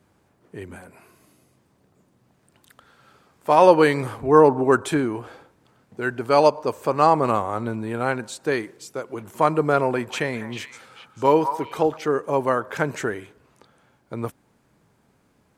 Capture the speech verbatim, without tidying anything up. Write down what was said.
Amen. Following World War Two, there developed a phenomenon in the United States that would fundamentally change both the culture of our country and the